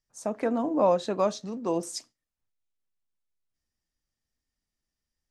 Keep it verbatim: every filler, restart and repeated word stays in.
Só que eu não gosto, eu gosto do doce.